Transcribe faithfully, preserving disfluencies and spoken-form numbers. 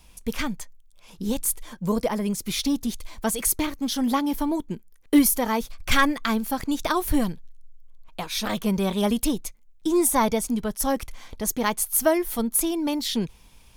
bekannt. Jetzt wurde allerdings bestätigt, was Experten schon lange vermuten. Österreich kann einfach nicht aufhören. Erschreckende Realität. Insider sind überzeugt, dass bereits zwölf von zehn Menschen